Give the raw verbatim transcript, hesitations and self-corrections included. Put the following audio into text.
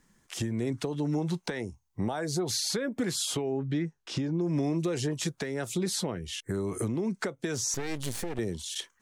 que nem todo mundo tem. Mas eu sempre soube que no mundo a gente tem aflições. Eu, eu nunca pensei diferente.